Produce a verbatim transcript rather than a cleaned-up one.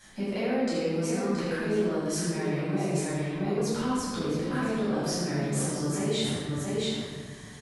If Eridu was not the cradle of the Sumerian race, it was possibly the cradle of Sumerian civilization.